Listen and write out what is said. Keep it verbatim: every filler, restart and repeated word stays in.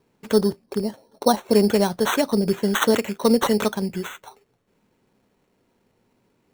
Molto duttile, può essere impiegato sia come difensore che come centrocampista.